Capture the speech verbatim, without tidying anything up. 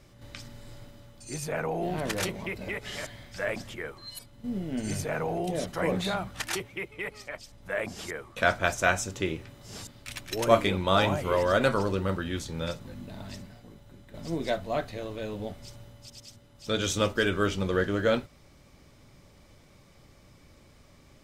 Is that all? That. Thank you. Hmm. Is that all, yeah, stranger? Thank you. Capacity. What Fucking mine buying? thrower. I never really remember using that. Nine. Oh, we got Blacktail available. Is that just an upgraded version of the regular gun?